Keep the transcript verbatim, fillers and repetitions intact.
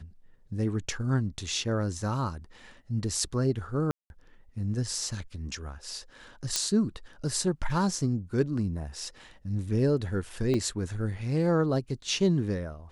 they returned to Sherazad and displayed her in the second dress, a suit of surpassing goodliness, and veiled her face with her hair like a chin veil.